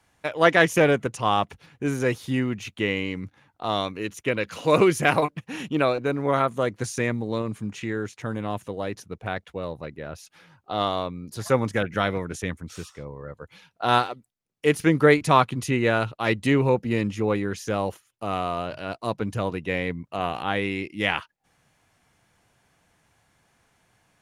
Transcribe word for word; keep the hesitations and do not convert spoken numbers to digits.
like I said at the top, this is a huge game. Um, it's gonna close out, you know, then we'll have like the Sam Malone from Cheers turning off the lights of the Pac twelve, I guess. Um, so someone's got to drive over to San Francisco or wherever. Uh, it's been great talking to you. I do hope you enjoy yourself uh, uh, up until the game. Uh, I, yeah.